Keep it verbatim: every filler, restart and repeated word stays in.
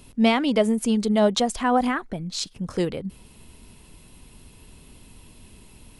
Mammy doesn't seem to know just how it happened, she concluded.